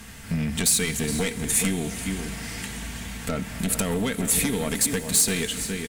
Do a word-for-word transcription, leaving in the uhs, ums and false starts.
and just see if they're wet with fuel. But if they were wet with fuel, I'd expect to see it